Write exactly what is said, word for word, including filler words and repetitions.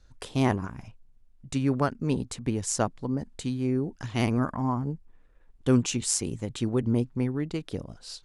Can I? Do you want me to be a supplement to you, a hanger-on? Don't you see that you would make me ridiculous?